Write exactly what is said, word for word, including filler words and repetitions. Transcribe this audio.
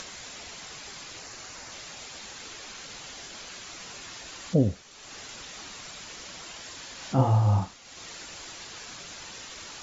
おう。ああ。